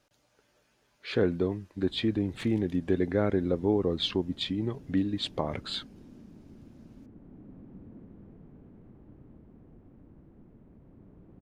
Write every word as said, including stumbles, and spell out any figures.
Sheldon decide infine di delegare il lavoro al suo vicino Billy Sparks.